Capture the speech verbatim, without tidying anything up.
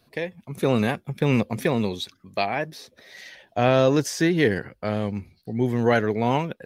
Okay, I'm feeling that. I'm feeling. I'm feeling those vibes. Uh, let's see here. Um, we're moving right along.